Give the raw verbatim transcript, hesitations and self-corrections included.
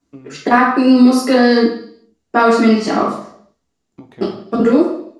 Mhm. Starken Muskel baue ich mir nicht auf. Okay. Und du?